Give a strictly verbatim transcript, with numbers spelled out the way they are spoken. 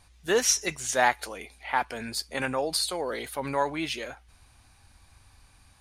This exactly happens in an old story from Norwegia.